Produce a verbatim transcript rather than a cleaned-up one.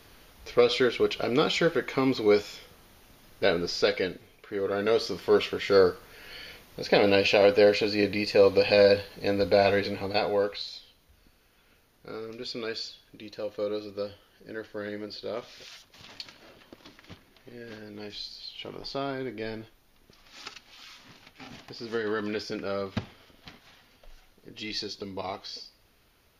thrusters, which I'm not sure if it comes with that in the second pre-order. I know it's the first for sure. That's kind of a nice shot right there. It shows you a detail of the head and the batteries and how that works. Um, just some nice detailed photos of the inner frame and stuff. And nice shot of the side again. This is very reminiscent of a G-System box.